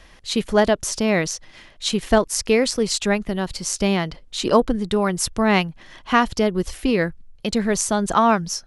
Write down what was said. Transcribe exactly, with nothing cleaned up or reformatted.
She fled upstairs. She felt scarcely strength enough to stand. She opened the door and sprang, half dead with fear, into her son's arms.